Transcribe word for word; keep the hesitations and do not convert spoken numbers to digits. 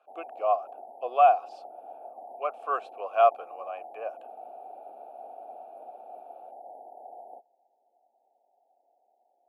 Good God, alas, what first will happen when I am dead?